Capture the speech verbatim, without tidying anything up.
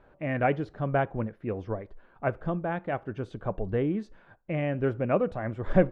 and I just come back when it feels right. I've come back after just a couple days, and there's been other times where I've